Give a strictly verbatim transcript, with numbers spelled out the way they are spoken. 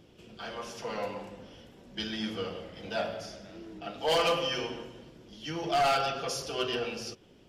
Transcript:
I'm a firm believer in that. And all of you, you are the custodians